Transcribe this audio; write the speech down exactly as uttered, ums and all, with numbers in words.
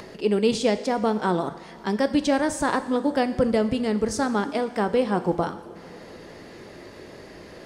Indonesia Cabang Alor angkat bicara saat melakukan pendampingan bersama L K B H Kupang.